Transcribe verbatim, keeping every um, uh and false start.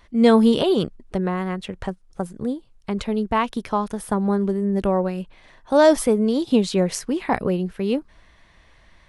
"No, he ain't," the man answered pleasantly, and turning back, he called to someone within the doorway. "Hello, Sydney, here's your sweetheart waiting for you."